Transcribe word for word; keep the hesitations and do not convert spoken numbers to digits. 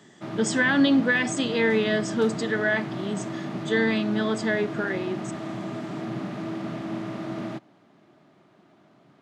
The surrounding grassy areas hosted Iraqis during military parades.